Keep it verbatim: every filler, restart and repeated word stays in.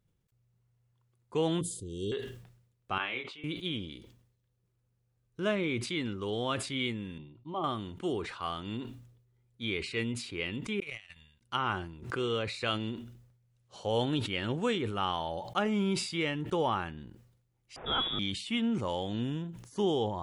公祠白居易。泪尽罗巾梦不成，夜深前殿暗歌声。红颜未老恩先断，以熏笼作